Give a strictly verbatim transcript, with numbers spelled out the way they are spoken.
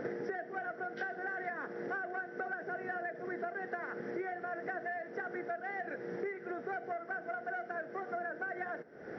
Se fue a la frontal del área, aguantó la salida de Zubizarreta y el marcaje del Chapi Ferrer y cruzó por bajo la pelota al fondo de las mallas.